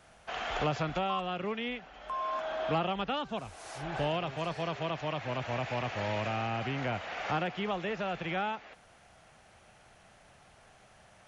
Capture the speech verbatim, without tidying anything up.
La centrada de Rooney, la rematada fora. Fora, fora, fora, fora, fora, fora, fora, fora, fora. Vinga. Ara aquí Valdés ha de trigar